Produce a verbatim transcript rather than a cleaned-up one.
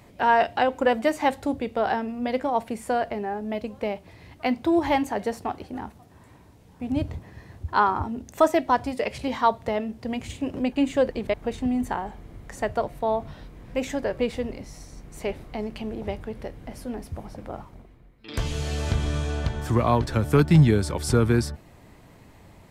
Uh, I could have just have two people, a medical officer and a medic there, and two hands are just not enough. We need um, first aid parties to actually help them to make sure, making sure the evacuation means are settled for, make sure the patient is safe and it can be evacuated as soon as possible. Throughout her thirteen years of service,